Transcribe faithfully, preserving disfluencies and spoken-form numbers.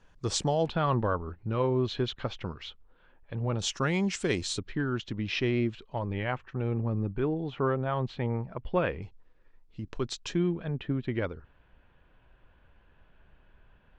The small-town barber knows his customers, and when a strange face appears to be shaved on the afternoon when the bills are announcing a play, he puts two and two together.